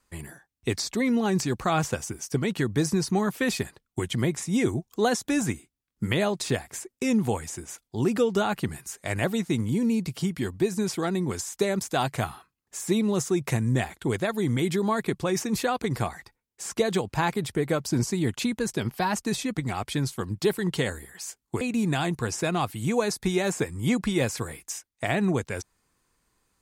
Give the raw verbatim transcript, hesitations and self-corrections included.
It streamlines your processes to make your business more efficient, which makes you less busy. Mail checks, invoices, legal documents, and everything you need to keep your business running with Stamps dot com. Seamlessly connect with every major marketplace and shopping cart. Schedule package pickups and see your cheapest and fastest shipping options from different carriers. With eighty-nine percent off U S P S and U P S rates. And with the